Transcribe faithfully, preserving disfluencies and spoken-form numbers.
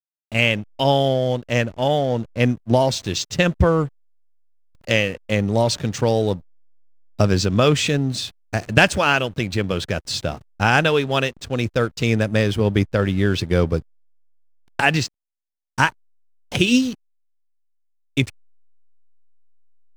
and on and on, and lost his temper and, and lost control of, of his emotions. That's why I don't think Jimbo's got the stuff. I know he won it in twenty thirteen. That may as well be thirty years ago, but I just, I, he, if